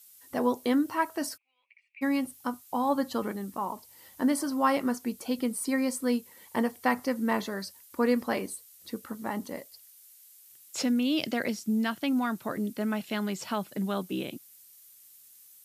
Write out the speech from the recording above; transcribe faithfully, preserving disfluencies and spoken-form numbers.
that will impact the school experience of all the children involved. And this is why it must be taken seriously and effective measures put in place to prevent it. To me, there is nothing more important than my family's health and well-being.